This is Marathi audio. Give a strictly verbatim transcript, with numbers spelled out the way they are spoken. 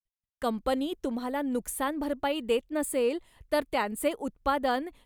कंपनी तुम्हाला नुकसान भरपाई देत नसेल, तर त्यांचे उत्पादन